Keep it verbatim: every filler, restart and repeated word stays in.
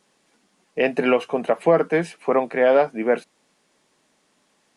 Entre los contrafuertes fueron creadas diversas.